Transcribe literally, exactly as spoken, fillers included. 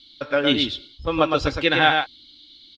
تعيش ثم تسكنها